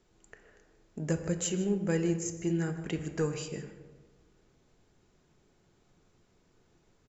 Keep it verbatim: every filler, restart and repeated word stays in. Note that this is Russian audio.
да почему болит спина при вдохе